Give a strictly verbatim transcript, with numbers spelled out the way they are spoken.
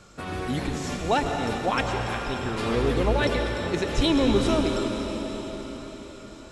You can select and watch it. I think you're really going to like it. Is it Teemu Musume?